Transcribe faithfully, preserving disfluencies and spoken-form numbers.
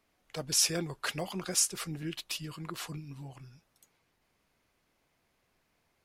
da bisher nur Knochenreste von Wildtieren gefunden wurden.